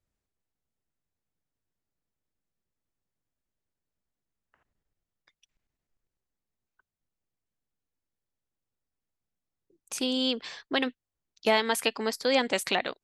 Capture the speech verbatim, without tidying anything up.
Sí, bueno, y además que como estudiantes, claro.